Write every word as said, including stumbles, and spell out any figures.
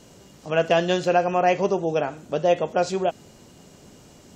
હમણાં ત્યાં અંજન સલાકામાં રાખ્યો હતો પ્રોગ્રામ, બધાએ કપડાં સીવડા,